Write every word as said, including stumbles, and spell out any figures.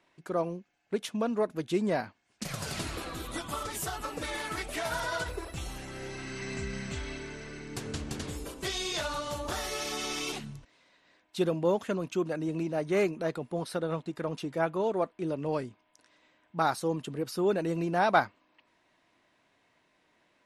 ក្រុង Richmond រដ្ឋ Virginiaជាដំបូងខ្ញុំនឹងជួបអ្នកនាងលីណាយេងដែលកំពុងស្ថិតនៅក្នុងទីក្រុង Chicago រដ្ឋ Illinois បាទសូមជម្រាបសួរអ្នកនាងលីណាបាទ